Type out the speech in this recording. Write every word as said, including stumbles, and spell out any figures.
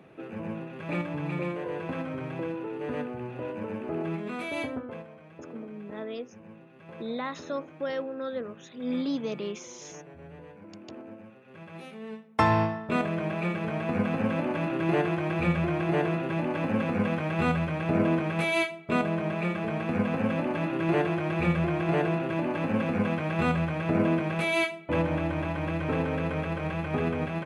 Comunidades, Lazo fue uno de los líderes.